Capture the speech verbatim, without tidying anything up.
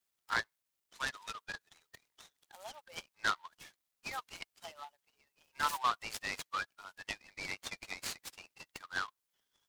I played a little bit of video games. A little bit? Not much. You don't play a lot of video games? Not a lot these days, but uh, the new N B A two K sixteen did come out.